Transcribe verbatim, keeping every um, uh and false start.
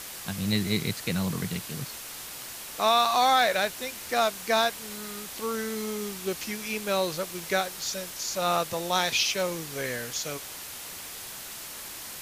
I mean, it, it, it's getting a little ridiculous. Uh, all right, I think I've gotten through the few emails that we've gotten since uh, the last show there. So